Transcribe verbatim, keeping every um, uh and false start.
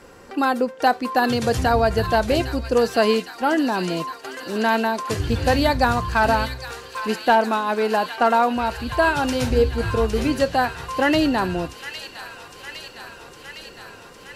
માં ડૂબતા પિતાને બચાવવા જતા બે પુત્રો સહિત ત્રણના મોત. ઉનાના ઠીકરિયા ગામ ખારા વિસ્તારમાં આવેલા તળાવમાં પિતા અને બે પુત્રો ડૂબી જતા ત્રણેયના મોત.